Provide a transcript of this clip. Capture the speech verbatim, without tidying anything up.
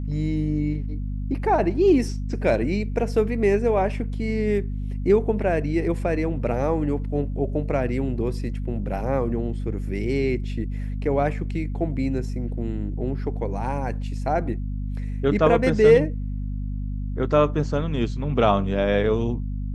E, e cara, e isso, cara. E pra sobremesa eu acho que eu compraria, eu faria um brownie ou, com- ou compraria um doce tipo um brownie ou um sorvete, que eu acho que combina assim com ou um chocolate, sabe? Eu E pra tava pensando, beber, eu tava pensando nisso, num brownie. É, eu